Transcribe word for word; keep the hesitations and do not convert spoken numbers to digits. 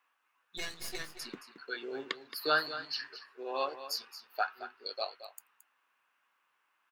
烟酰碱可由乳酸乙酯和碘反应得到。